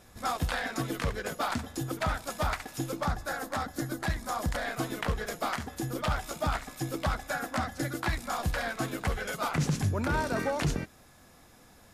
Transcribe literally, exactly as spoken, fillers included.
Mouse band on your boogity box. The box, the box, the box that rocks. Take the big mouse band on your boogity box. The box, the box, the box that rocks. Take the big mouse band on your boogity box. One night I walked